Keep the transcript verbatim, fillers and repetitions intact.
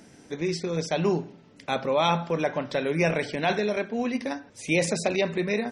servicios de salud aprobadas por la Contraloría Regional de la República, si esa salía en primera,